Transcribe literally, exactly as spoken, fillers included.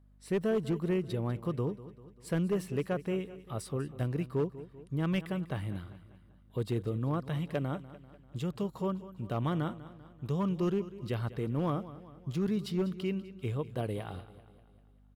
ᱥᱮᱫᱟᱭ ᱡᱩᱜᱽᱨᱮ ᱡᱟᱣᱟᱭ ᱠᱚᱫᱚ ᱥᱟᱸᱫᱮᱥ ᱞᱮᱠᱟᱛᱮ ᱟᱥᱚᱞ ᱰᱟᱹᱝᱨᱤ ᱠᱚ ᱧᱟᱢᱮ ᱠᱟᱱ ᱛᱟᱦᱮᱱᱟ᱾ ᱚᱡᱮ ᱫᱚ ᱱᱚᱣᱟ ᱛᱟᱦᱮᱸ ᱠᱟᱱᱟ ᱡᱚᱛᱚ ᱠᱷᱚᱱ ᱫᱟᱢᱟᱱᱟᱜ ᱫᱷᱚᱱ ᱫᱩᱨᱤᱵᱽ ᱡᱟᱦᱟᱸᱛᱮ ᱱᱚᱣᱟ ᱡᱩᱨᱤ ᱡᱤᱭᱚᱱ ᱠᱤᱱ ᱮᱦᱚᱵ ᱫᱟᱲᱮᱭᱟᱜᱼᱟ᱾